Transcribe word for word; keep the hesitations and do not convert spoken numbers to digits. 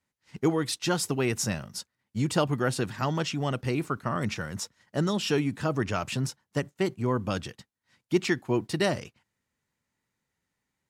It works just the way it sounds. You tell Progressive how much you want to pay for car insurance, and they'll show you coverage options that fit your budget. Get your quote today.